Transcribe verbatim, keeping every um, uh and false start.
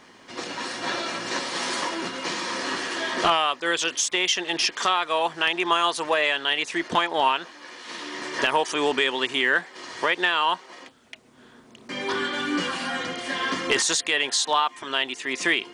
Uh, there's a station in Chicago, ninety miles away on ninety-three point one, that hopefully we'll be able to hear. Right now, it's just getting slop from ninety-three point three.